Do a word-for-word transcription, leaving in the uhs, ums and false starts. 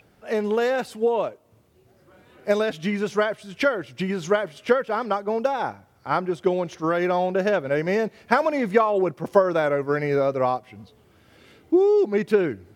Unless what? Unless Jesus raptures the church. If Jesus raptures the church, I'm not going to die. I'm just going straight on to heaven. Amen? How many of y'all would prefer that over any of the other options? Woo, me too.